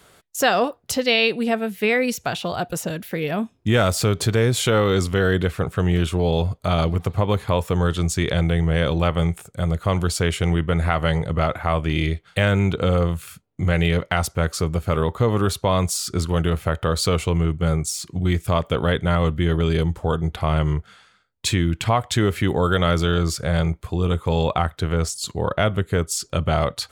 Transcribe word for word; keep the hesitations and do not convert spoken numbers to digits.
So today we have a very special episode for you. Yeah, so today's show is very different from usual. Uh, with the public health emergency ending May eleventh and the conversation we've been having about how the end of many aspects of the federal COVID response is going to affect our social movements, we thought that right now would be a really important time to talk to a few organizers and political activists or advocates about